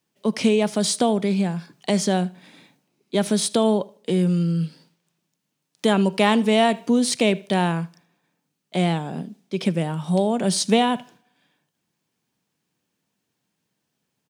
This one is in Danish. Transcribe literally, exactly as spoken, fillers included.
okay, jeg forstår det her. Altså, jeg forstår, øhm, der må gerne være et budskab, der er, det kan være hårdt og svært.